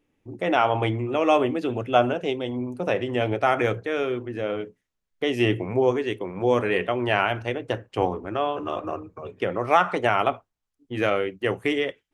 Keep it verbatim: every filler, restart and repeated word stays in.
Cái nào mà mình lâu lâu mình mới dùng một lần nữa thì mình có thể đi nhờ người ta được, chứ bây giờ cái gì cũng mua, cái gì cũng mua rồi để trong nhà em thấy nó chật chội, mà nó nó nó, nó kiểu nó rác cái nhà lắm. Bây giờ nhiều khi ấy,